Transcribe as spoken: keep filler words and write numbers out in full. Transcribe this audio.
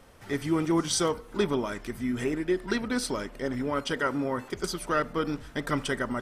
If you enjoyed yourself, leave a like. If you hated it, leave a dislike. And if you want to check out more, hit the subscribe button and come check out my